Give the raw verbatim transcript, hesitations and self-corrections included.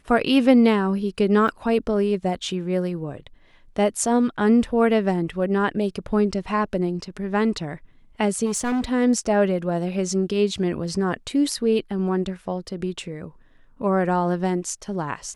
For even now he could not quite believe that she really would, that some untoward event would not make a point of happening to prevent her, as he sometimes doubted whether his engagement was not too sweet and wonderful to be true, or at all events to last.